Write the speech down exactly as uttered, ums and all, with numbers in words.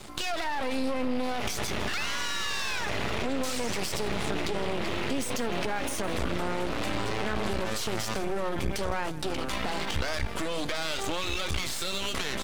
Get out of here next. We weren't interested in forgetting. He still got something, man. And I'm gonna chase the world until I get it back. Back row guys, one lucky son of a bitch.